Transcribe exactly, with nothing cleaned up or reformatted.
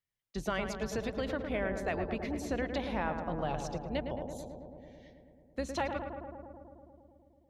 designed specifically for parents that would be considered to have elastic nipples. This type of